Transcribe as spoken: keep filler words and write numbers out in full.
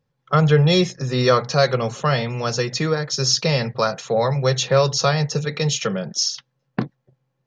Underneath the octagonal frame was a two-axis scan platform which held scientific instruments.